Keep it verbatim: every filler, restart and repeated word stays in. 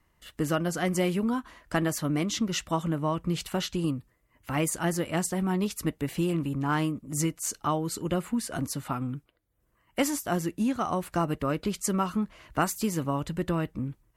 Besonders ein sehr junger kann das vom Menschen gesprochene Wort nicht verstehen, weiß also erst einmal nichts mit Befehlen wie Nein, Sitz, Aus oder Fuß anzufangen. Es ist also Ihre Aufgabe, deutlich zu machen, was diese Worte bedeuten.